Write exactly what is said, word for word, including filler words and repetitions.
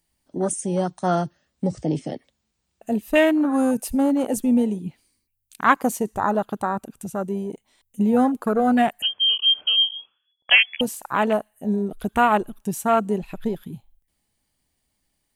والسياق مختلفان. ألفين وثمانية أزمة مالية عكست على قطاعات اقتصادية. اليوم كورونا على القطاع الاقتصادي الحقيقي.